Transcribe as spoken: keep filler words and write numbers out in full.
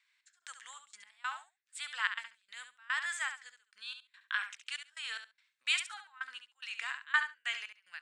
सोदोबल' बिनायाव जेब्ला आं बिनो बा रोजा सोदोबनि आर्टिकेल होयो बे समाव आंनि कलिगआ आन्दायलायदोंमोन।